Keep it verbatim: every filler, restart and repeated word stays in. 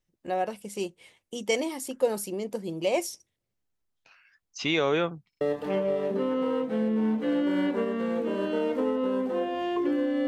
La verdad es que sí. ¿Y tenés así conocimientos de inglés? Sí, obvio.